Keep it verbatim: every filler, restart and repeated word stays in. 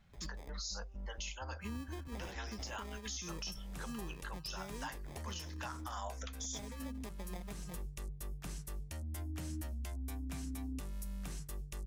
tenir-se intencionadament de realitzar accions que puguin causar dany o perjudicar a altres.